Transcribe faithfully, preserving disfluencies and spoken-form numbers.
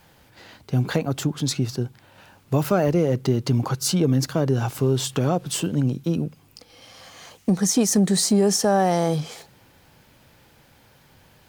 Det er omkring årtusindskiftet. Hvorfor er det, at demokrati og menneskerettigheder har fået større betydning i E U? Men præcis som du siger, så er